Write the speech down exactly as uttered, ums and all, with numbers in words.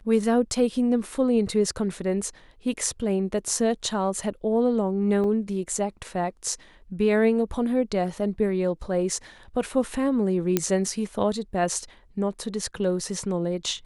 Without taking them fully into his confidence, he explained that Sir Charles had all along known the exact facts bearing upon her death and burial place, but for family reasons he thought it best not to disclose his knowledge.